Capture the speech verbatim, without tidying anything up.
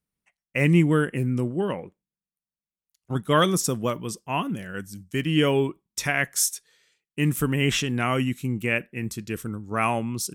anywhere in the world, regardless of what was on there. It's video, text, information. Now you can get into different realms,